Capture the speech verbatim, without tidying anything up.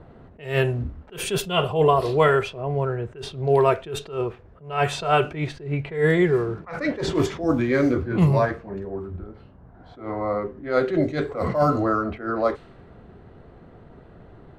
And it's just not a whole lot of wear, so I'm wondering if this is more like just a, a nice side piece that he carried, or... I think this was toward the end of his mm-hmm. life when he ordered this. So, uh, yeah, I didn't get the hardware and tear like